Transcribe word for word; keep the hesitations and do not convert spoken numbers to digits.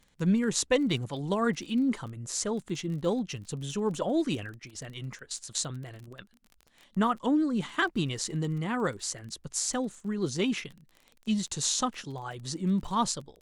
The mere spending of a large income in selfish indulgence absorbs all the energies and interests of some men and women. Not only happiness in the narrow sense, but self-realization is to such lives impossible.